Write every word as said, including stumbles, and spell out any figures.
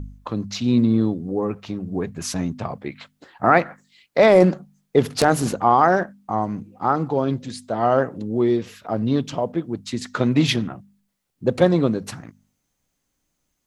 continue working with the same topic. All right. And if chances are, um, I'm going to start with a new topic, which is conditional, depending on the time.